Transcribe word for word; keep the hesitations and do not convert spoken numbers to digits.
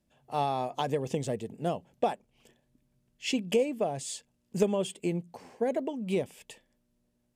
Uh, there were things I didn't know. But she gave us the most incredible gift